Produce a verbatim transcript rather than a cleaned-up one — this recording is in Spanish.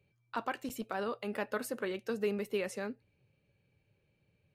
Ha participado en catorce proyectos de investigación.